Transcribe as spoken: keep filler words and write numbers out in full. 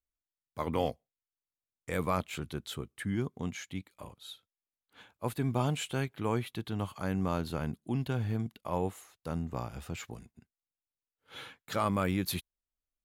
Pardon. Er watschelte zur Tür und stieg aus. Auf dem Bahnsteig leuchtete noch einmal sein Unterhemd auf, dann war er verschwunden. Kramer hielt sich